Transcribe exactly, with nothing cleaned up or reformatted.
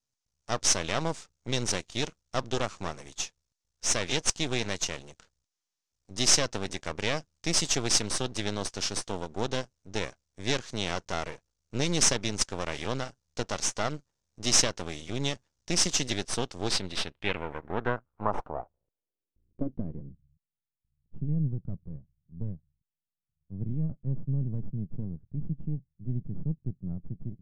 Абсалямов Мензакир Абдурахманович. Советский военачальник. десятого декабря тысяча восемьсот девяносто шестого года, Д. Верхние Отары, ныне Сабинского района, Татарстан, десятого июня тысяча девятьсот восемьдесят первого года, Москва. Татарин. Член ВКП, Б. В РИА С ноль восемь целых тысячи девятьсот пятнадцать